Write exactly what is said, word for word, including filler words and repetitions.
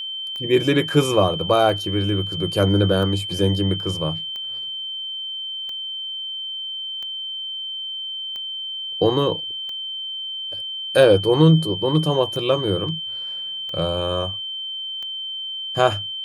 Kibirli bir kız vardı. Bayağı kibirli bir kız. Böyle kendini beğenmiş bir zengin bir kız var. Onu evet onun onu tam hatırlamıyorum. Ee, heh,